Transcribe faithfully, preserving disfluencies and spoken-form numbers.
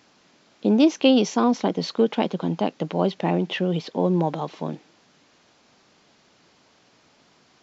in this case it sounds like the school tried to contact the boy's parents through his own mobile phone